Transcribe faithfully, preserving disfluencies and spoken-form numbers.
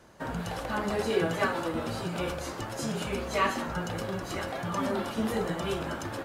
他们就借由这样的游戏，可以继续加强他们的印象，然后拼字能力呢，